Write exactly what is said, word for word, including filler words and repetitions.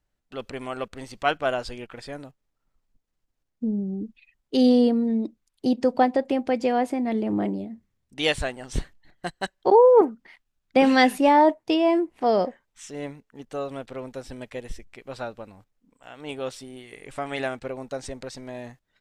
lo primo- lo principal para seguir creciendo. Mm. ¿Y, mm, ¿y tú cuánto tiempo llevas en Alemania? Diez años. ¡Uh! Demasiado tiempo. Sí, y todos me preguntan si me quieres, si que- o sea, bueno, amigos y familia me preguntan siempre si me,